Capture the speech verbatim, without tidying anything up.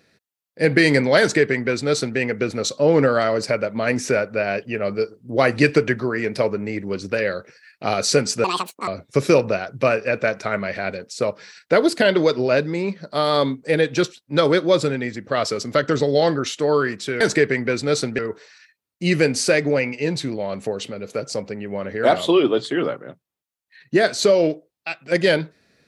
And being in the landscaping business and being a business owner, I always had that mindset that, you know, the, why get the degree until the need was there? Uh, since then, I have uh, fulfilled that. But at that time, I hadn't. So that was kind of what led me. Um, and it just, no, it wasn't an easy process. In fact, there's a longer story to landscaping business and to even segueing into law enforcement, if that's something you want to hear. Absolutely. About. Let's hear that, man. Yeah. So again,